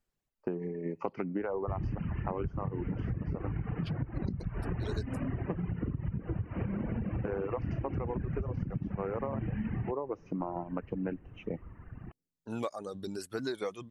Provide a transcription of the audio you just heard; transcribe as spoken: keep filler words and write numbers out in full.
كنت فترة كبيرة أوي بالعب سباحة حوالي شهر ونص مثلا. كتيرة جدا. آه، رحت فترة برضو كده بس كانت صغيرة يعني كورة، بس ما ما كملتش يعني. لا انا بالنسبه لي الرياضات